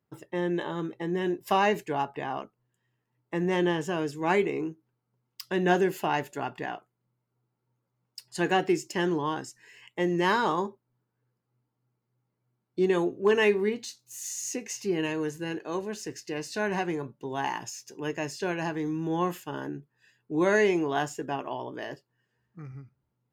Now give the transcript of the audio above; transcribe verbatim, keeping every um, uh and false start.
and um, and then five dropped out. And then as I was writing, another five dropped out. So I got these ten laws. And now, you know, when I reached sixty and I was then over sixty, I started having a blast. Like I started having more fun, worrying less about all of it. Mm-hmm.